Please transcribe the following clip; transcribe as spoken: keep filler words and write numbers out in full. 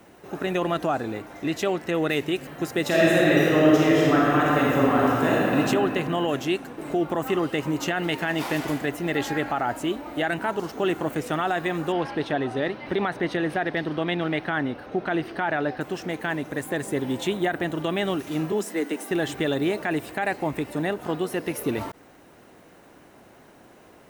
Cuprinde următoarele: liceul teoretic cu specializări în tehnologie și matematică informatică, liceul tehnologic cu profilul tehnician mecanic pentru întreținere și reparații, iar în cadrul școlii profesionale avem două specializări. Prima specializare pentru domeniul mecanic cu calificarea lăcătuș mecanic prestări servicii, iar pentru domeniul industrie textilă și pielărie, calificarea confecționel produse textile.